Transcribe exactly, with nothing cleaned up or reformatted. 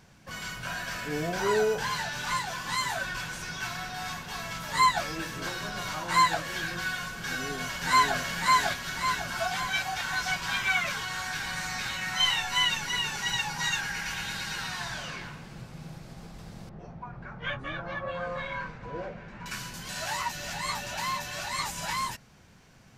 오.